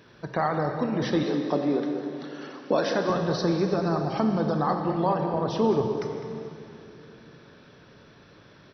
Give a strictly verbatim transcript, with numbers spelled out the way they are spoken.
إنك على كل شيء قدير، وأشهد أن سيدنا محمدا عبد الله ورسوله